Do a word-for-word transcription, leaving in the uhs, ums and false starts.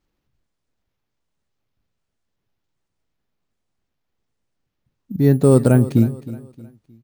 Bien, todo tranqui.